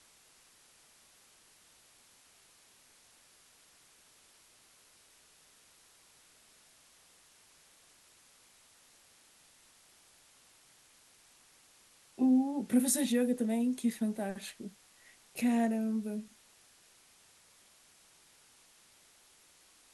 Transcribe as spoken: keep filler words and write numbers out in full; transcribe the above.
O professor de yoga também, que fantástico. Caramba.